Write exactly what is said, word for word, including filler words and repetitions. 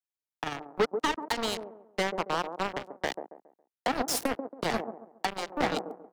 And we have, I mean, there's a lot of things that, that's true, yeah. I mean, right.